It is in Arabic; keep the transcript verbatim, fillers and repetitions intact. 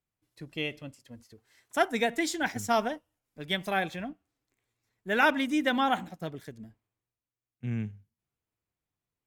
تو كيه ألفين واثنين وعشرين. تصدق قلت شنو احس هذا الجيم ترايل شنو الالعاب الجديده ما راح نحطها بالخدمه. امم